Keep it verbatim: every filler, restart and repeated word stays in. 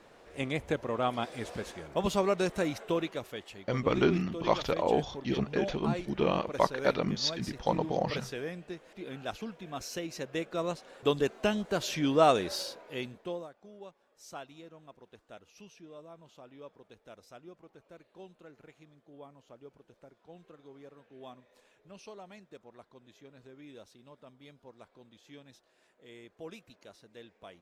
en este programa especial. Vamos a hablar de esta histórica fecha. Anne Boleyn brachte auch ihren älteren Bruder Buck Adams in die Pornobranche. En las últimas seis décadas, donde tantas ciudades en toda Cuba salieron a protestar. Su ciudadano salió a protestar, salió a protestar contra el régimen cubano, salió a protestar contra el gobierno cubano, no solamente por las condiciones de vida, sino también por las condiciones eh, políticas del país.